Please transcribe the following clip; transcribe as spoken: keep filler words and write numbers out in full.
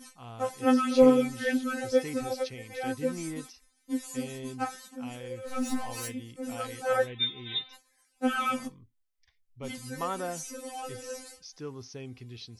uh, it's changed. The state has changed. I didn't eat it, and I've already I already ate it. Um, but Mada is still the same conditions